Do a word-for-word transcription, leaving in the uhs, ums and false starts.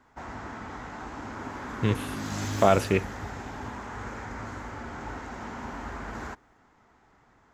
Mm, parce.